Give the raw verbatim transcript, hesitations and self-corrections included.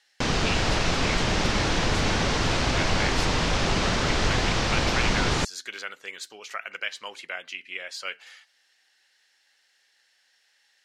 It's as good as anything in sports track and the best multi-band G P S. So